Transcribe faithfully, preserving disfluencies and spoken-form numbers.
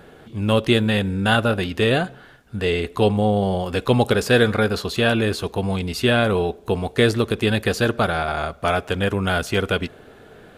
no tienen nada de idea de cómo, de cómo crecer en redes sociales o cómo iniciar o cómo qué es lo que tiene que hacer para, para tener una cierta visión.